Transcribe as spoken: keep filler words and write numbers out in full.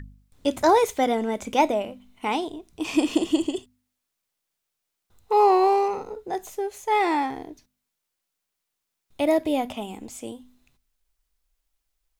It's always better when we're together, right? Oh, that's so sad. It'll be okay, M C.